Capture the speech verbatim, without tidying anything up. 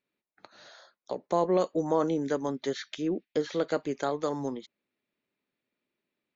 El poble homònim de Montesquiu és la capital del municipi.